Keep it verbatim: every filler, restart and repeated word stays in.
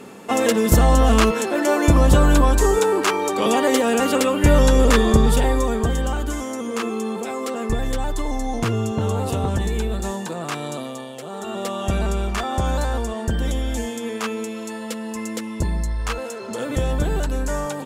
爱路上，人家你我想你我图，刚刚的夜来小朋友，谁会为拉图，快我来为拉图，我叫你们空格，我忘记，没别没得。